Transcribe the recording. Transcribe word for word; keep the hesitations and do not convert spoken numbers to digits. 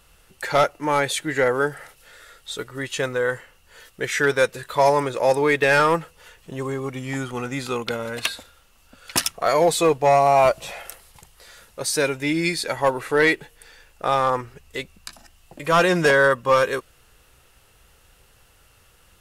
cut my screwdriver so I can reach in there. Make sure that the column is all the way down, and you'll be able to use one of these little guys. I also bought a set of these at Harbor Freight. Um, it, it got in there, but it